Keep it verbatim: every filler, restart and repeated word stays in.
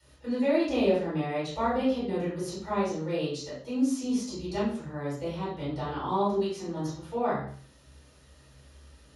From the very day of her marriage, Barbank had noted with surprise and rage that things ceased to be done for her as they had been done all the weeks and months before.